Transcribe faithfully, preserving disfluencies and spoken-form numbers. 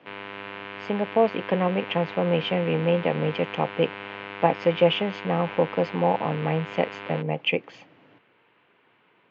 Singapore's economic transformation remained a major topic, but suggestions now focus more on mindsets than metrics.